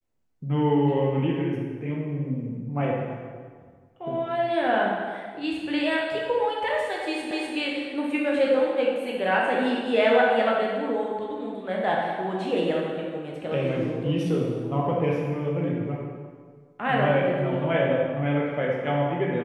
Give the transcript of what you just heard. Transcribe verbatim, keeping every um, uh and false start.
No, no livro eles têm um- uma época. Olha, e explica, que como interessante isso, que no filme eu achei tão meio que sem graça e, e ela e ela dedurou todo mundo, né? Da, eu odiei ela naquele momento que ela É, mas dedurou todo isso mundo. não acontece no, no livro, tá? Ah, Não ela não é, não, dedurou, não é não. ela, não é ela que faz, é uma amiga dela.